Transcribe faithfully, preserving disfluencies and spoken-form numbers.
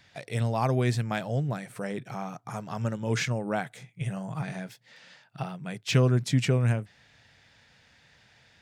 in a lot of ways in my own life, right? Uh, I'm, I'm an emotional wreck. You know, I have uh, my children, two children have